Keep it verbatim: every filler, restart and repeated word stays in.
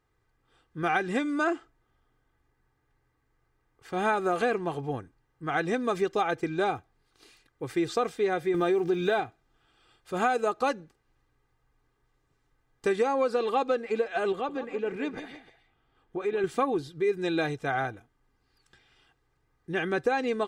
مع الهمة فهذا غير مغبون، مع الهمة في طاعة الله وفي صرفها فيما يرضي الله، فهذا قد تجاوز الغبن إلى الغبن إلى الربح وإلى الفوز بإذن الله تعالى. نعمتان